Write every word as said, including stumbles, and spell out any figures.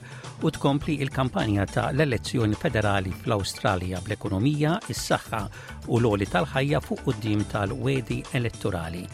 u tkompli il-kampanja ta' l-elezzjoni federali fl-Awstralja bl-ekonomija, is-saħħa u l-għoli tal-ħajja fuq quddiem tal-wedi elettorali.